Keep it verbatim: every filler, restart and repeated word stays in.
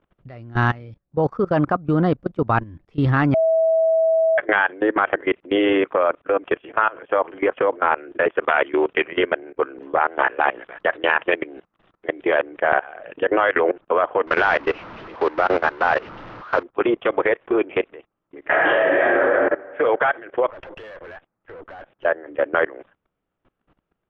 ได้ง่ายบ่คือกันกับอยู่ในปัจจุบันที่หางานในมาทำกิจนี่ก็เริ่มเจ็ดสิบห้าชอบเรียบชอบงานได้สบายอยู่แต่นี้มันคนวางงานหลายจากยากนิดนึงเงินเดือนก็ยังน้อยลงเพราะว่าคนมันหลายดิคนวางงานหลายคันผู้ที่จะบ่เฮ็ดพื้นเฮ็ดนี่คือโอกาสเป็นพวกทุกแก่หมดแล้วคือโอกาสจ่ายเงินเดือนน้อยลง